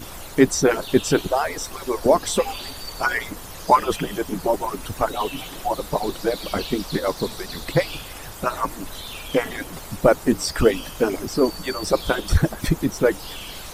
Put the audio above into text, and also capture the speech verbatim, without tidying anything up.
It's a, it's a nice little rock song. I honestly didn't bother to find out more about them. I think they are from the U K. Um, and, but it's great. Uh, so, you know, sometimes I think it's like